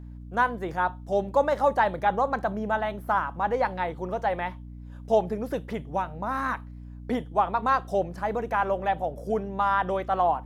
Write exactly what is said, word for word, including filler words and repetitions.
นั่นสิครับผมก็ไม่เข้าใจเหมือนกันว่ามันจะมีแมลงสาบมาได้ยังไงคุณเข้าใจไหมผมถึงรู้สึกผิดหวังมากผิดหวังมากๆผมใช้บริการโรงแรมของคุณมาโดยตลอด